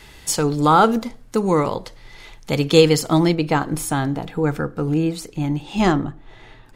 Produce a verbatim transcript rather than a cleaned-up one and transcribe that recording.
So loved the world that he gave his only begotten Son, that whoever believes in him